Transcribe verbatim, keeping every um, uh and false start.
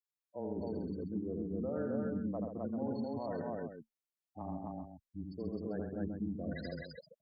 always that you will learn, but for the most part, uh, you sort of like like keep ourselves.